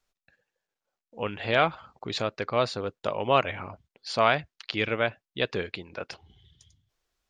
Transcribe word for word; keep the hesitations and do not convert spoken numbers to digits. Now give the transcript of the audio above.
On hea, kui saate kaasa võtta oma reha, sae, kirve ja töökindad.